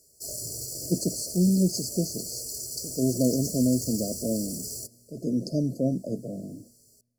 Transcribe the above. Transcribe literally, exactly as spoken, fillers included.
It's extremely suspicious that there is no information about brains that didn't come from a brain.